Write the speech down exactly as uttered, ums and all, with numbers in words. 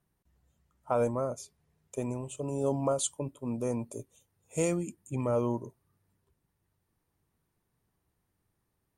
Además, tenía un sonido más contundente, heavy y maduro.